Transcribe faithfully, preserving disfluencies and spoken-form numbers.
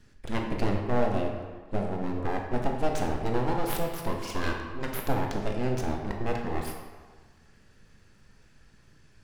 Can begin early. You'll remember with a vigil in a little six-foot shed next door to the angel at Midhurst.